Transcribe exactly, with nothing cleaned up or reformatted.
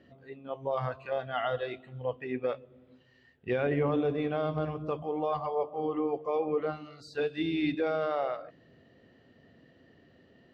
إن الله كان عليكم رقيبا. يا أيها الذين آمنوا اتقوا الله وقولوا قولا سديدا